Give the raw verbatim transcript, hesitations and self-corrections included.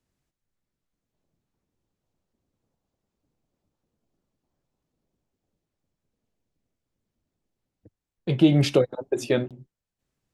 Gegensteuern ein bisschen.